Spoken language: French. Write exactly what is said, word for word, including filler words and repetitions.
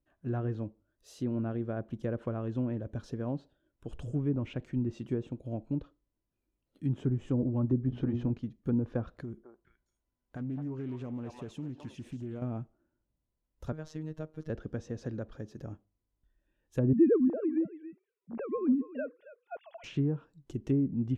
la raison. Si on arrive à appliquer à la fois la raison et la persévérance pour trouver dans chacune des situations qu'on rencontre une solution ou un début de solution qui peut ne faire que améliorer légèrement la situation, mais qui suffit déjà à traverser une étape peut-être et passer à celle d'après, et cetera. Ça a déjà arrivé d'avoir une étape qui était difficile.